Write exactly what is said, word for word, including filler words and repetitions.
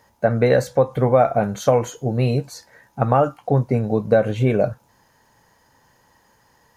També es pot trobar en sòls humits amb alt contingut d'argila.